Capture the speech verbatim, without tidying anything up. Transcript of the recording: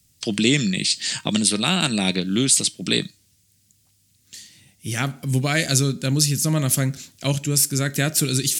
Problem nicht. Aber eine Solaranlage löst das Problem. Ja, wobei, also da muss ich jetzt nochmal nachfragen, auch du hast gesagt, ja, zu, also ich